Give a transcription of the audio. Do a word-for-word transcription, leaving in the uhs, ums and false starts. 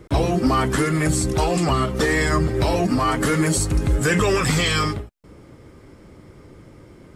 Oh my goodness, oh my damn, oh my goodness, they're going ham.